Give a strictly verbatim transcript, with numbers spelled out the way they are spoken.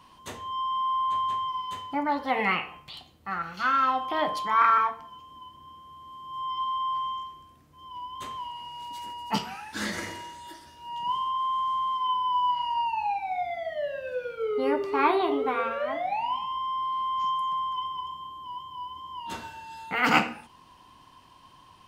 You're making a, a high pitch, Bob. You're playing, Bob.